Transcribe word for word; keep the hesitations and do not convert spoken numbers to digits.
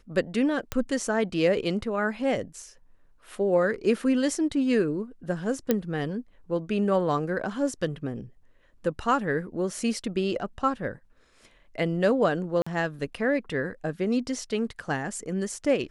But do not put this idea into our heads. For if we listen to you, the husbandman will be no longer a husbandman. The potter will cease to be a potter, and no one will have the character of any distinct class in the state.